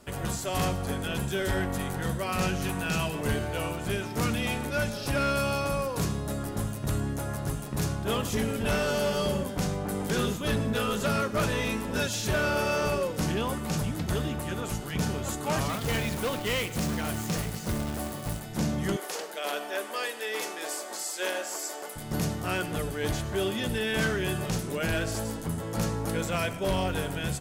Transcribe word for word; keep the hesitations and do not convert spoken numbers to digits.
Microsoft in a dirty garage, and now Windows is running the show. Don't you know? Bill's Windows are running the show. Bill, can you really get us Ringo Starr? Of course you can. He's Bill Gates, for God's sakes. You forgot that my name is Success. I'm the rich billionaire in the West, 'cause I bought M S